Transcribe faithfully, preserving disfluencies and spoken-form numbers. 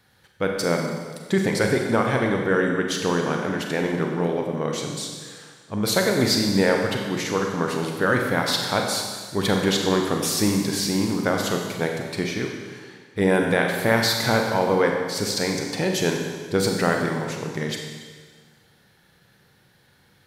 But um, two things. I think not having a very rich storyline, understanding the role of emotions. Um, the second we see now, particularly with shorter commercials, very fast cuts, which I'm just going from scene to scene without sort of connective tissue. And that fast cut, although it sustains attention, doesn't drive the emotional engagement.